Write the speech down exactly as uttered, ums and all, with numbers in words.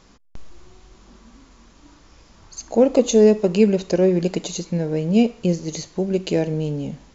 сколько человек погибли второй великой отечественной войне из республики армения